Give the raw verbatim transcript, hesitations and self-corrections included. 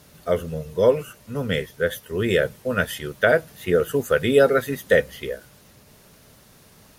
Els mongols només destruïen una ciutat si els oferia resistència.